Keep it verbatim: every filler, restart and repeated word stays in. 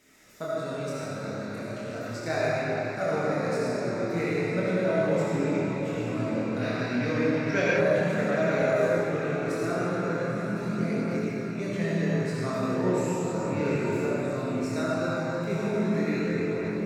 fabbisognistica per la capacità fiscale, la Corte è stabilito che l'abilità un costo unico, cinquecentotrenta milioni, cioè una cifra pari alla copertura di quest'anno per i mantenimenti di accendere il semaforo rosso, la via del fabbisogni standard che conclude